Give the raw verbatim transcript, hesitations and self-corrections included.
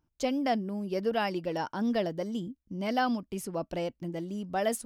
ಚೆಂಡನ್ನು ಎದುರಾಳಿಗಳ ಅಂಗಳದಲ್ಲಿ ನೆಲ ಮುಟ್ಟಿಸುವ ಪ್ರಯತ್ನದಲ್ಲಿ ಬಳಸುವ